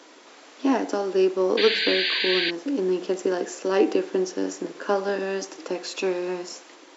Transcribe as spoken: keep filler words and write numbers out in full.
yeah, it's all labeled. It looks very cool, and, and you can see like slight differences in the colors, the textures.